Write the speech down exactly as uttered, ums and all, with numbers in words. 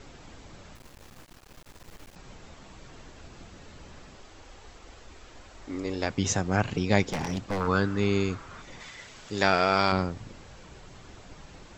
La pizza más rica que hay, pues, weón, es la...